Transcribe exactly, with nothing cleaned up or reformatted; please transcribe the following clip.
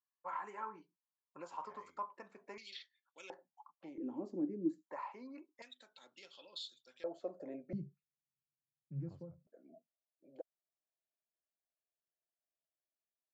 وعالي أوي، والناس حطّيته في أيوه. top ten في التاريخ، ولا العظمة دي مستحيل أنت تعدّيها خلاص، أنت كده وصلت للpeak. guess what؟ ده